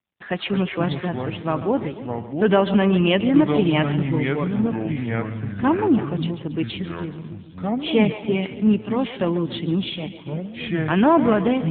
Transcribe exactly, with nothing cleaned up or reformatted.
хочу наслаждаться свободой, то должна немедленно приняться свободу. Кому не хочется быть счастливым? Счастье не просто лучше несчастья. Оно обладает